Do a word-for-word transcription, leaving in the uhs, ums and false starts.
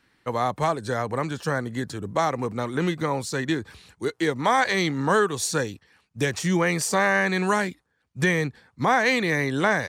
I apologize, but I'm just trying to get to the bottom of it. Now, let me go and say this. If my Aunt Myrtle say that you ain't signing right, then my auntie ain't lying.